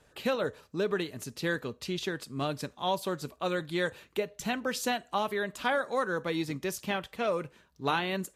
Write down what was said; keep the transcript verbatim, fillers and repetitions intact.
killer Liberty and Satirical t-shirts, mugs, and all sorts of other gear. Get ten percent off your entire order by using discount code LIONS